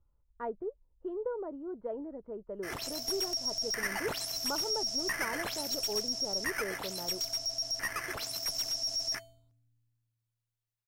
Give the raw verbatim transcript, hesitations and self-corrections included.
అయితే హిందూ మరియు జైన రచయితలు పృథ్వీరాజ్ హత్యకు ముందు మహమ్మద్ను చాలాసార్లు ఓడించారని పేర్కొన్నారు.